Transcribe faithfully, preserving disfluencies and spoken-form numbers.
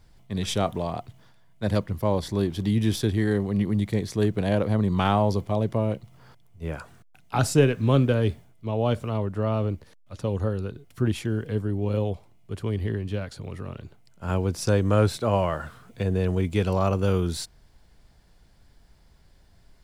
in his shot block. That helped him fall asleep. So do you just sit here when you when you can't sleep and add up how many miles of poly pipe? Yeah. I said it Monday. My wife and I were driving. I told her that pretty sure every well between here and Jackson was running. I would say most are. And then we get a lot of those